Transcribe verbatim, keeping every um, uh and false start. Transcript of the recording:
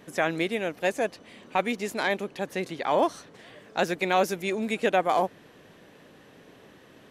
Sozialen Medien und Presse habe ich diesen Eindruck tatsächlich auch. Also genauso wie umgekehrt aber auch